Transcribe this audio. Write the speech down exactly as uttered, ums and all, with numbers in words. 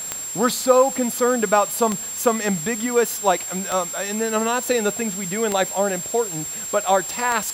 We're so concerned about some some ambiguous, like, um, um, and then I'm not saying the things we do in life aren't important, but our task